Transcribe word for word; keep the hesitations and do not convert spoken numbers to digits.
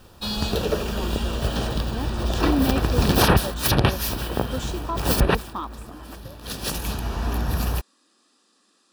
She made believe that she was, so she hopped away with Thompson.